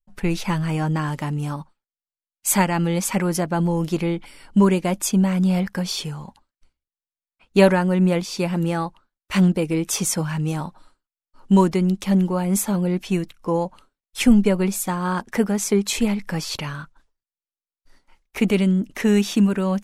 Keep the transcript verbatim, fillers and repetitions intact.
앞을 향하여 나아가며 사람을 사로잡아 모으기를 모래같이 많이 할 것이요 열왕을 멸시하며 방백을 치소하며 모든 견고한 성을 비웃고 흉벽을 쌓아 그것을 취할 것이라. 그들은 그 힘으로